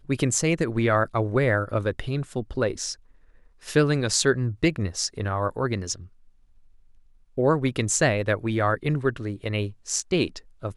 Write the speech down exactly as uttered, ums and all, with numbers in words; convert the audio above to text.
we can say that we are aware of a painful place, filling a certain bigness in our organism. Or we can say that we are inwardly in a state of